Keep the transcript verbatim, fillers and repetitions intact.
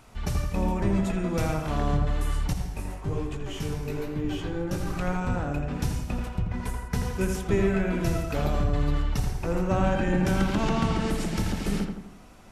Hold into our hearts, cold to shoulder, we shouldn't cry. The Spirit of God, alive in our hearts.